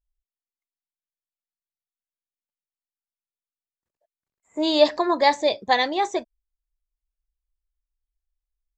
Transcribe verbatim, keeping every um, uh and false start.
Sí, es como que hace, para mí hace